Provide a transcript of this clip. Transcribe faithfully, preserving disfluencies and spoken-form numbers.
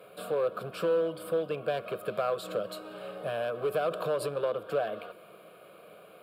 for a controlled folding back of the bow strut uh, without causing a lot of drag.